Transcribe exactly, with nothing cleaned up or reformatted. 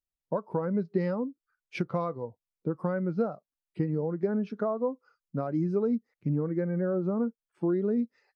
Our crime is down. Chicago, their crime is up. Can you own a gun in Chicago? Not easily. Can you own a gun in Arizona? Freely.